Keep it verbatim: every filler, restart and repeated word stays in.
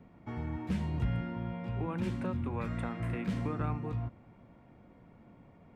Wanita tua cantik berambut